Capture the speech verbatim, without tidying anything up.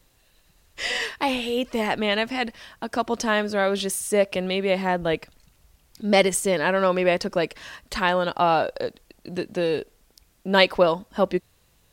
I hate that, man. I've had a couple times where I was just sick and maybe I had like medicine. I don't know. Maybe I took like Tylenol, uh, the, the NyQuil, help you